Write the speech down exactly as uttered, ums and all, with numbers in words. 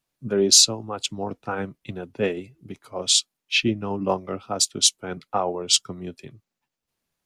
there is so much more time in a day because she no longer has to spend hours commuting.